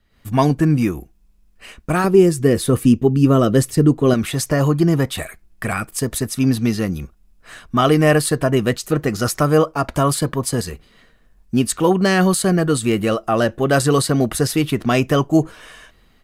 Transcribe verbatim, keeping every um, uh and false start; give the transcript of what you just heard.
v Mountain View. Právě zde Sophie pobývala ve středu kolem šesté hodiny večer, krátce před svým zmizením. Maliner se tady ve čtvrtek zastavil a ptal se po dceři. Nic kloudného se nedozvěděl, ale podařilo se mu přesvědčit majitelku,